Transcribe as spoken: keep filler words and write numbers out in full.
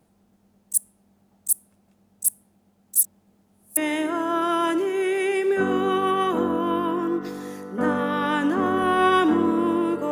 아니면 난